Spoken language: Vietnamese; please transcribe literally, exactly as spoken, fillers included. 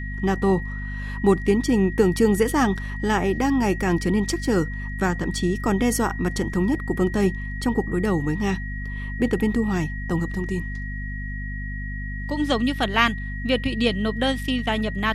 NATO. Một tiến trình tưởng chừng dễ dàng lại đang ngày càng trở nên trắc trở và thậm chí còn đe dọa mặt trận thống nhất của phương Tây trong cuộc đối đầu với Nga. Biên tập viên Thu Hoài tổng hợp thông tin. Cũng giống như Phần Lan, việc Thụy Điển nộp đơn xin gia nhập NATO